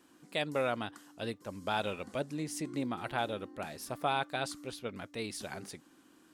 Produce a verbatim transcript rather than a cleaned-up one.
क्यानबरामा अधिकतम बाह्र र बदली, सिडनीमा अठार र प्राय सफा आकाश, ब्रिस्बेनमा तेइस र आंशिक